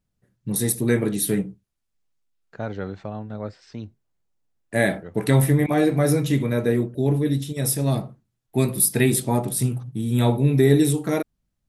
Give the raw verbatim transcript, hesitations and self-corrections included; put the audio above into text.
Não sei se tu lembra disso aí. Cara, já ouvi falar um negócio assim. É, Já- porque é um filme mais, mais antigo, né? Daí o Corvo ele tinha, sei lá, quantos? Três, quatro, cinco. E em algum deles o cara